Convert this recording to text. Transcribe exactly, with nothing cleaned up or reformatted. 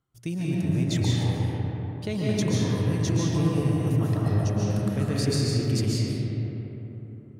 Αυτή είναι η τιμή της σκορδού. Ποια είναι η σκορδού? Η σκορδού είναι ο μαθηματικός μου εκπαίδευσης της δικής.